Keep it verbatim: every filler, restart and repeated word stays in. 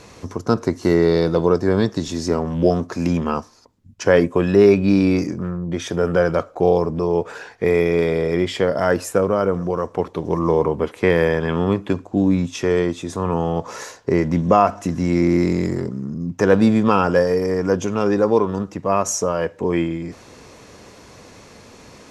L'importante è che lavorativamente ci sia un buon clima, cioè i colleghi mh, riesci ad andare d'accordo, e riesci a instaurare un buon rapporto con loro, perché nel momento in cui c'è- ci sono eh, dibattiti, mh, te la vivi male, eh, la giornata di lavoro non ti passa e poi